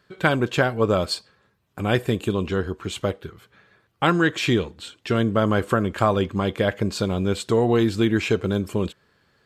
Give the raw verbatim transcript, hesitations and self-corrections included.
time to chat with us, and I think you'll enjoy her perspective. I'm Rick Shields, joined by my friend and colleague Mike Atkinson on this Doorways, Leadership, and Influence.